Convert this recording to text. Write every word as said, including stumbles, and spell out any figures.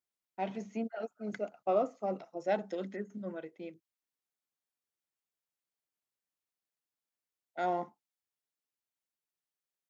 حرف السين ده أصلًا س خلاص خ خسرت قُلت اسمه مرتين. آه.